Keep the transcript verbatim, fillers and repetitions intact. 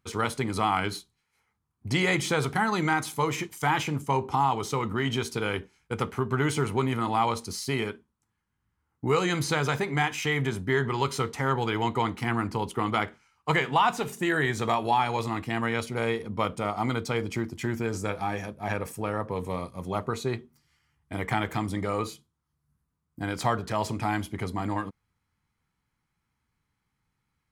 just resting his eyes. D H says, apparently Matt's fashion faux pas was so egregious today that the producers wouldn't even allow us to see it. William says, I think Matt shaved his beard, but it looks so terrible that he won't go on camera until it's grown back. Okay, lots of theories about why I wasn't on camera yesterday, but uh, I'm going to tell you the truth. The truth is that I had I had a flare-up of uh, of leprosy, and it kind of comes and goes, and it's hard to tell sometimes because my normal